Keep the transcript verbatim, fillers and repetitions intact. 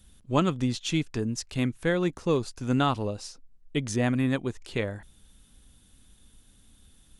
One of these chieftains came fairly close to the Nautilus, examining it with care.